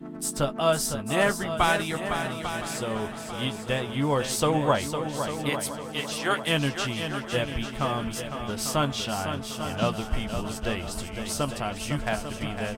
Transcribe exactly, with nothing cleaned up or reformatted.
to us and everybody around you. So you, that you are so right. It's it's your energy that becomes the sunshine in other people's days. Sometimes you have to be that